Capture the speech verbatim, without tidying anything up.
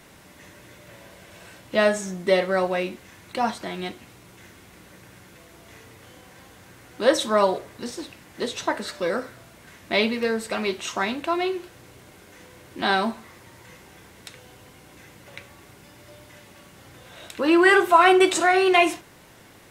Yeah, this is Dead Railway. Gosh dang it. This rail, this is, this track is clear. Maybe there's gonna be a train coming? No. We will find the train, I